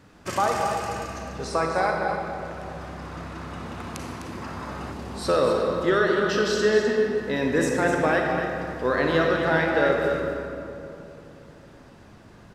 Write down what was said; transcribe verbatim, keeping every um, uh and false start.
The bike, just like that. So, you're interested in this kind of bike or any other kind of